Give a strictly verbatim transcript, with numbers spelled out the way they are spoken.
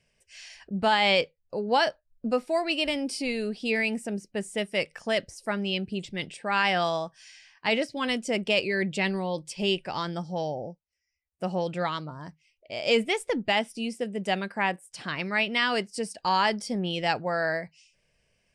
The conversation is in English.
But what before we get into hearing some specific clips from the impeachment trial, I just wanted to get your general take on the whole, the whole drama. Is this the best use of the Democrats' time right now? It's just odd to me that we're